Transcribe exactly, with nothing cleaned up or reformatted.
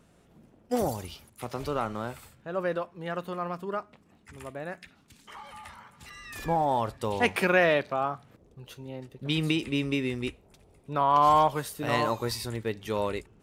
Muori. Fa tanto danno, eh. E lo vedo, mi ha rotto un'armatura. Non va bene. Morto. E crepa. Non c'è niente. Cazzo. Bimbi, bimbi, bimbi. No, questi no. Eh no, questi sono i peggiori.